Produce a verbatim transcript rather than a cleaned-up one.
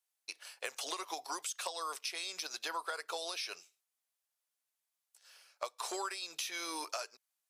and political groups' color of change in the Democratic coalition. According to uh,